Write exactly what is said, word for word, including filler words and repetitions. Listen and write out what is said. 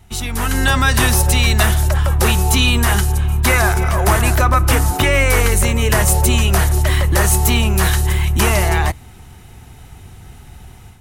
Shimuna Majestina, Witina, yeah, walikaba pepe zini lasting, lasting, yeah.